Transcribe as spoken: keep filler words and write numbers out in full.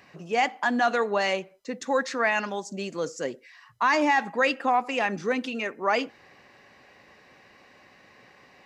Yet another way to torture animals needlessly. I have great coffee. I'm drinking it right